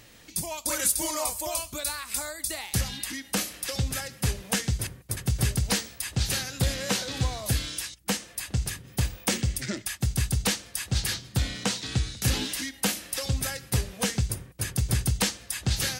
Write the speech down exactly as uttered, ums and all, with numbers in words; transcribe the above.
Pork with a spoon or fork, but I heard that some people don't like the way, the way that little walk. Some people don't like the way that